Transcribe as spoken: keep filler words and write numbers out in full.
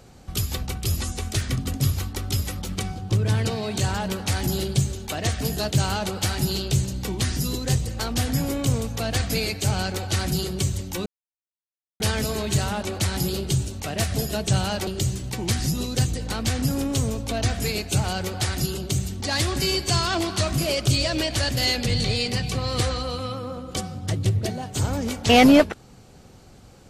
पुराणो यारो आनी परतु गदारो आनी खूबसूरत अमनु पर बेकारो आनी पुराणो यारो आनी परतु गदारी खूबसूरत अमनु पर बेकारो आनी जायूं दी ताहू तो के दिया में तदे मिली न तो अजकल आही